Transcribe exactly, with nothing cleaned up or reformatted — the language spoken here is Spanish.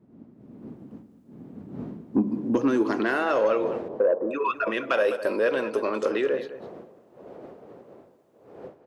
¿Vos no dibujas nada o algo creativo también para distender en tus momentos libres?